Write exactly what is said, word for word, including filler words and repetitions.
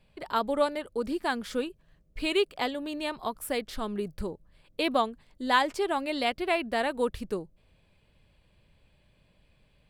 এর আবরণের অধিকাংশই ferric aluminium oxide সমৃদ্ধ এবং লালচে রঙের ল্যাটেরাইট দ্বারা গঠিত।